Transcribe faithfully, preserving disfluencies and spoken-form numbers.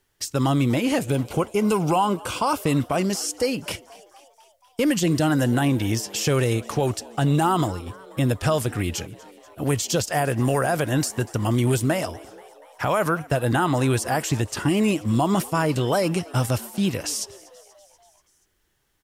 The mummy may have been put in the wrong coffin by mistake. Imaging done in the nineties showed a, quote, anomaly in the pelvic region, which just added more evidence that the mummy was male. However, that anomaly was actually the tiny mummified leg of a fetus.